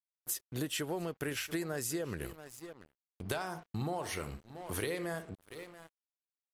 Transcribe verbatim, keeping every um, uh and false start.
для чего мы пришли на землю? Да, можем. Время